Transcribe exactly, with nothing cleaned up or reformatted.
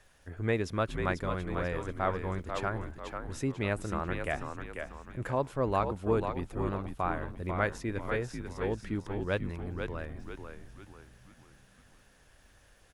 who made as much of my going away as if I were going to China, received me as an honored guest, and called for a log of wood to be thrown on the fire, that he might see the face of his old pupil reddening in the blaze.